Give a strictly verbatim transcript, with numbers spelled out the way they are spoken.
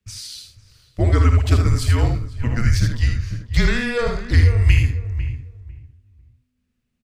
Póngale mucha atención lo que dice aquí. Crea en mí.